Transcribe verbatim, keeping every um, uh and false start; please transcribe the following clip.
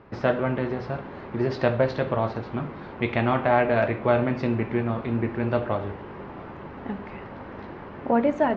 Disadvantages are, it is a step by step process, no? We cannot add uh, requirements in between or in between the project. Okay. What is the